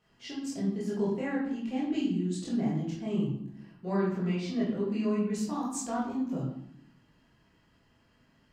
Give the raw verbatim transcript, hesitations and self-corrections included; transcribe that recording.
Medications and physical therapy can be used to manage pain. More information at opioid response dot info.